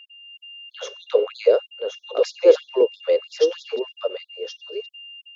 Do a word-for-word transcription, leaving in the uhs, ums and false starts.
Nascut a Hongria, nascut als seus desenvolupament i seus desenvolupament i estudis